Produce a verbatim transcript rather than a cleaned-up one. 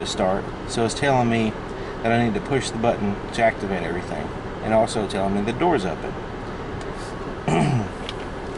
to start, so it's telling me that I need to push the button to activate everything, and also telling me the door's open.